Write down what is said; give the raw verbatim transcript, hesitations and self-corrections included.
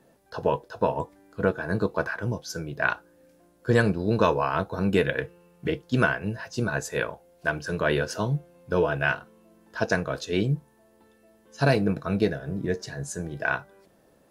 터벅터벅 걸어가는 것과 다름없습니다. 그냥 누군가와 관계를 맺기만 하지 마세요. 남성과 여성, 너와 나, 타장과 죄인. 살아있는 관계는 이렇지 않습니다.